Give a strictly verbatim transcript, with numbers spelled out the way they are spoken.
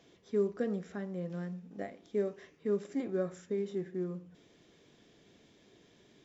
he will 跟你翻脸 [one] like he will he will flip your face with you